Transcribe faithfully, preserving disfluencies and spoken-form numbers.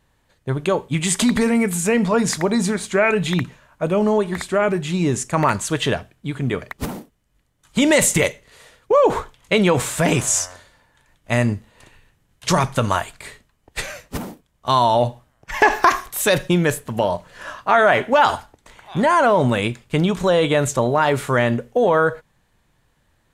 There we go. You just keep hitting at the same place. What is your strategy? I don't know what your strategy is. Come on, switch it up. You can do it. He missed it. Woo! In your face. And drop the mic. Oh. Said he missed the ball. All right, well, not only can you play against a live friend or